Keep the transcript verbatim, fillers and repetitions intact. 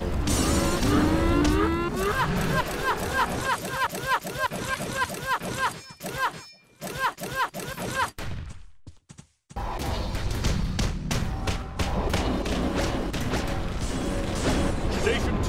Station